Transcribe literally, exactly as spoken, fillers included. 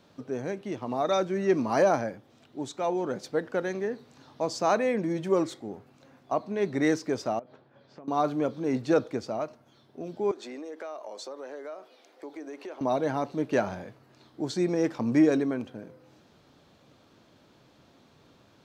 बोलते हैं कि हमारा जो ये माया है उसका वो रेस्पेक्ट करेंगे और सारे इंडिविजुअल्स को अपने ग्रेस के साथ, समाज में अपने इज्जत के साथ उनको जीने का अवसर रहेगा। क्योंकि देखिए हमारे हाथ में क्या है, उसी में एक हम भी एलिमेंट है।